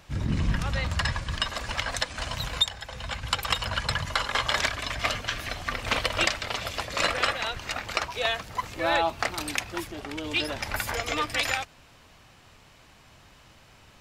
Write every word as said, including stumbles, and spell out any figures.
Well, I think there's a little bit of...